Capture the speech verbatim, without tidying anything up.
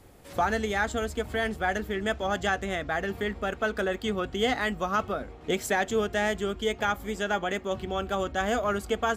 Finally ऐश और उसके friends battlefield में पहुंच जाते हैं। बैटलफील्ड पर्पल कलर की होती है एंड वहाँ पर एक स्टैचू होता है जो कि एक काफी ज्यादा बड़े पोकेमॉन का होता है और उसके पास